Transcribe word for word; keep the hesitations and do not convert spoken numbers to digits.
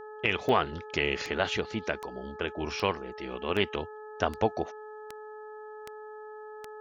El Juan que Gelasio cita como un precursor de Teodoreto tampoco